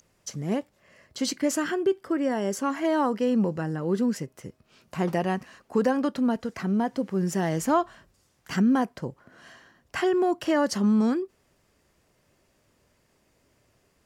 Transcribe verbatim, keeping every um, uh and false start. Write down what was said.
진액, 주식회사 한빛코리아에서 헤어 어게인 모발라 오 종 세트, 달달한 고당도 토마토 단마토 본사에서 단마토, 탈모 케어 전문